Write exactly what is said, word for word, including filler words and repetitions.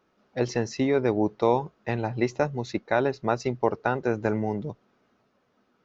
El sencillo debutó en las listas musicales más importantes del mundo.